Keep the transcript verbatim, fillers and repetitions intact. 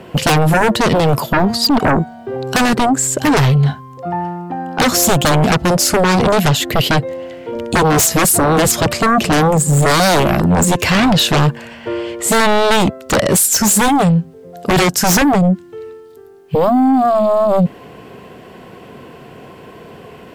Glen wohnte in dem großen O, allerdings alleine. Auch sie ging ab und zu mal in die Waschküche. Ihr müsst wissen, dass Frau Klinklang sehr musikalisch war. Sie liebte es zu singen oder zu summen.